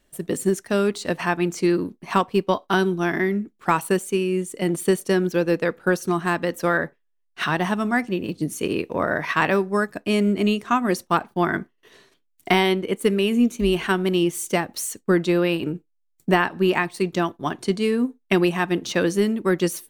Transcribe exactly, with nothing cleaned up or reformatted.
as a business coach of having to help people unlearn processes and systems, whether they're personal habits or how to have a marketing agency or how to work in an e-commerce platform. And it's amazing to me how many steps we're doing that we actually don't want to do and we haven't chosen. We're just